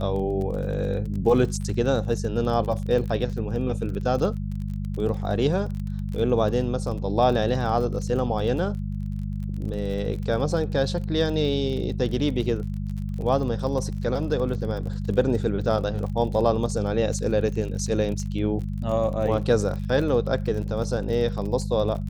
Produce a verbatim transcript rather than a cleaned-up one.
او بولتس كده، بحيث ان انا اعرف ايه الحاجات المهمه في البتاع ده، ويروح قاريها ويقول له بعدين مثلا طلع لي عليها عدد اسئله معينه كمثلا كشكل يعني تجريبي كده. وبعد ما يخلص الكلام ده يقول له تمام اختبرني في البتاع ده، يروح هو مطلع له مثلا عليها اسئله ريتن، اسئله ام سي كيو اه ايوه وهكذا. حل وتاكد انت مثلا ايه خلصته ولا لا.